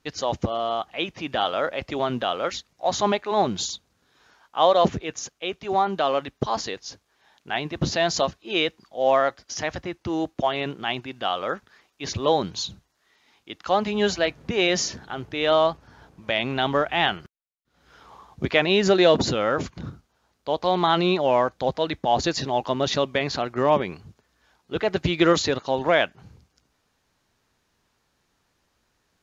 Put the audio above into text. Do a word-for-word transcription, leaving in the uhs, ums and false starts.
It's of uh, eighty dollars, eighty-one dollars, also make loans. Out of its eighty-one dollar deposits, ninety percent of it, or seventy-two point nine zero dollars, is loans. It continues like this until bank number N. We can easily observe total money or total deposits in all commercial banks are growing. Look at the figure circled red.